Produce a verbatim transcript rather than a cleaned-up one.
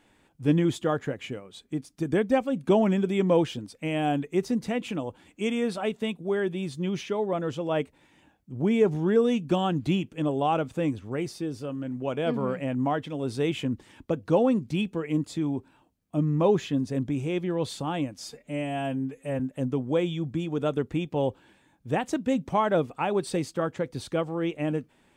the new Star Trek shows. It's they're definitely going into the emotions, and it's intentional. It is, I think, where these new showrunners are like, we have really gone deep in a lot of things, racism and whatever, mm-hmm. and marginalization, but going deeper into emotions and behavioral science and and and the way you be with other people, that's a big part of, I would say, Star Trek Discovery, and it